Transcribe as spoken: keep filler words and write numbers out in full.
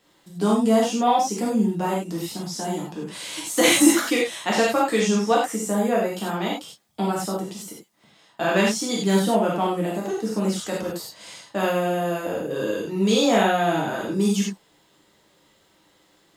d'engagement, c'est comme une bague de fiançailles un peu. C'est-à-dire qu'à chaque fois que je vois que c'est sérieux avec un mec, on va se faire dépister. Euh, même si, bien sûr, on va pas enlever la capote parce qu'on est sous capote. Euh, mais, euh, mais du coup,